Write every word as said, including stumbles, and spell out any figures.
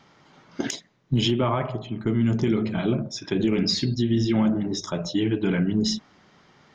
Jibarak est une communauté locale, c'est-à-dire une subdivision administrative de la municipalité.